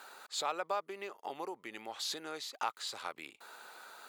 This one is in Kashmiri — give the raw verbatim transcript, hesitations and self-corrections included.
ثعلبہ بن عمرو بن محصن ٲسۍ اکھ صحابی